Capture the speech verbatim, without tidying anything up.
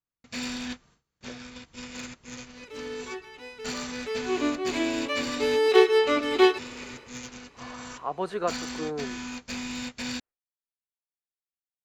아버지가 조금